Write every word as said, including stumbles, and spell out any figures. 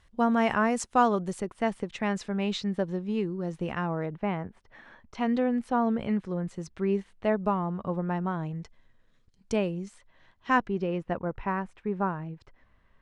While my eyes followed the successive transformations of the view as the hour advanced, tender and solemn influences breathed their balm over my mind. Days, happy days that were past, revived.